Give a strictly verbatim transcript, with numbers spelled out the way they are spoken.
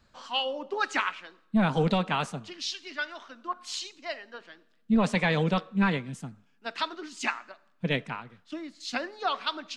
好多假神，因為好多假神。這個世界上有很多欺騙人的神，呢個世界有好多呃人嘅神，那他們都是假的，佢哋係假嘅。所以神要他們知